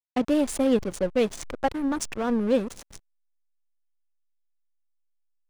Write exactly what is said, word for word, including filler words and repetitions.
I dare say it is a risk, but I must run risks."